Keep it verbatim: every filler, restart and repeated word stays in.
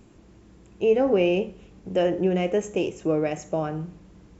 either way the United States will respond